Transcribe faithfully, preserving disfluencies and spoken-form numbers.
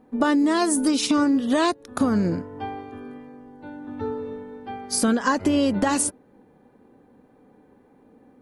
به نزدشان رد کن. صنعت دست